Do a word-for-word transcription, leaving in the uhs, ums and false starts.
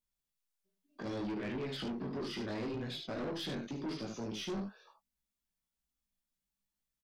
Que la llibreria sol proporcionar eines per a un cert tipus de funció